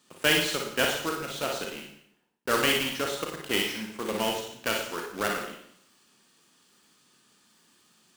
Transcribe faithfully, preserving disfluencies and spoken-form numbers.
face of desperate necessity, there may be justification for the most desperate remedy.